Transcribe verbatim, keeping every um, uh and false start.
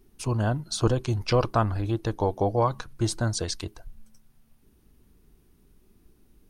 Zunean zurekin txortan egiteko gogoak pizten zaizkit.